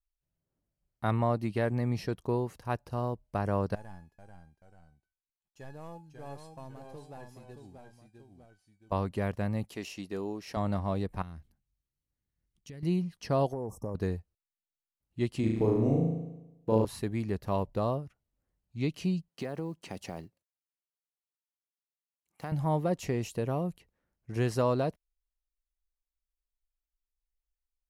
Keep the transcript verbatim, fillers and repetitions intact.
اما دیگر نمیشد گفت حتی برادرند. جلال راستقامت و ورزیده بود، با گردن کشیده و شانه های پهن. جلیل چاق و افتاده، یکی پرمو با سبیل تابدار، یکی گر و کچل. تنها وجه اشتراک رذالت